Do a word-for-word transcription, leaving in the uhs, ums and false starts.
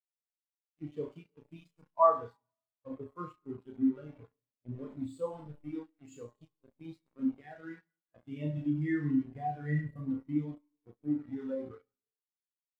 You shall keep the feast of harvest of the first fruits of your labor. And what you sow in the field, you shall keep the feast of gathering at the end of the year when you gather in from the field the fruit of your labor.